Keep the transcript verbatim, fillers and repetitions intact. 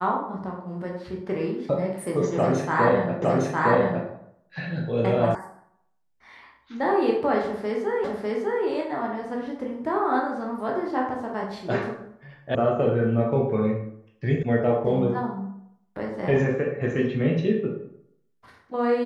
Mortal Kombat três, né, que fez O tal aniversário spoiler, ano tal passado. spoiler. É Mano, clássico. Daí, poxa, fez aí, fez aí, né? Um aniversário de trinta anos, eu não vou deixar passar batido. é, tava sabendo, não acompanho. trinta Mortal Kombat. trinta anos. Pois é. Fez rece- recentemente isso? Foi